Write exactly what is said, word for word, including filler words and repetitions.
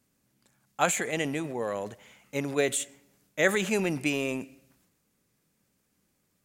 Usher in a new world in which every human being